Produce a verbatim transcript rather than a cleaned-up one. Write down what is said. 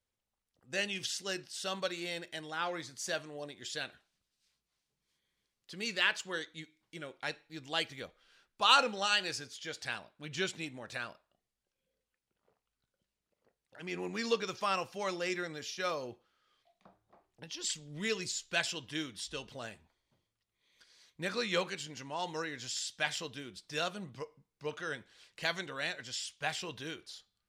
then you've slid somebody in and Lowry's at seven one at your center. To me, that's where you you know I you'd like to go. Bottom line is it's just talent. We just need more talent. I mean, when we look at the Final Four later in the show, it's just really special dudes still playing. Nikola Jokic and Jamal Murray are just special dudes. Devin Booker and Kevin Durant are just special dudes.